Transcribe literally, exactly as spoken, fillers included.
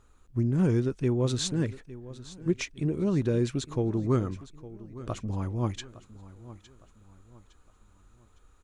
We know that there was a snake, which in early days was called a worm. But why white?